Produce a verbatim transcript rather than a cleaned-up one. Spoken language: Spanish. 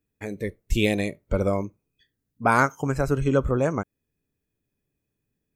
la gente tiene, perdón, van a comenzar a surgir los problemas.